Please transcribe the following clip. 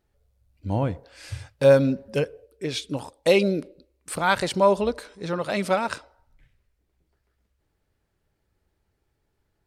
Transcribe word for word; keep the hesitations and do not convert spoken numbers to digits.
Mooi. Um, er is nog één vraag is mogelijk. Is er nog één vraag?